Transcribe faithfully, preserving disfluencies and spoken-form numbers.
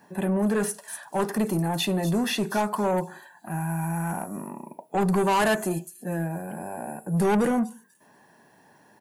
Premudrost otkriti načine duši kako uh, odgovarati uh, dobrom